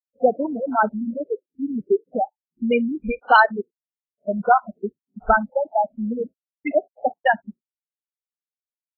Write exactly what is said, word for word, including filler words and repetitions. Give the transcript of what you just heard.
ਜਦੋਂ ਮੈਂ ਮਾਜੂਨੇ ਦੇ ਸਕੂਲ ਨੂੰ ਦੇਖਿਆ, ਮੈਨੂੰ ਬੇਕਾਰ ਨਹੀਂ ਸਮਝਾ ਅਤੇ ਬਾਂਸਰ ਦਾ ਸਮੂਹ ਸਿਰਫ ਕੱਚਾ ਸੀ।